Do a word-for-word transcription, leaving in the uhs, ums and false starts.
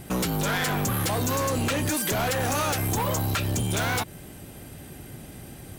Damn, my little niggas got it hot. Damn.